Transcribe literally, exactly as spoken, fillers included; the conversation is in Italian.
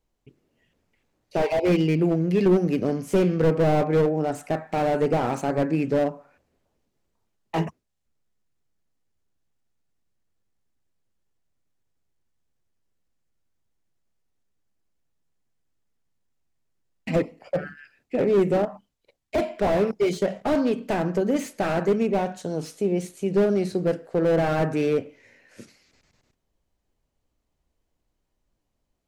C'ho i capelli lunghi, lunghi, non sembro proprio una scappata di casa, capito? Eh, ecco, capito? E poi invece ogni tanto d'estate mi piacciono sti vestitoni super colorati.